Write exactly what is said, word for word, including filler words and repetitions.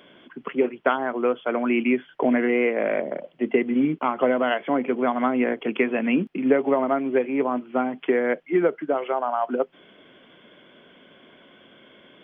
plus prioritaires là, selon les listes qu'on avait euh, établies en collaboration avec le gouvernement il y a quelques années. Et le gouvernement nous arrive en disant qu'il n'a plus d'argent dans l'enveloppe.